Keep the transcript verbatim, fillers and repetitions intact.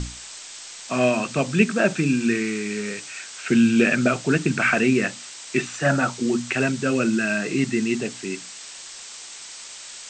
اه طب ليك بقى في ال في المأكولات البحرية، السمك والكلام ده، ولا ايه دنيتك فيه؟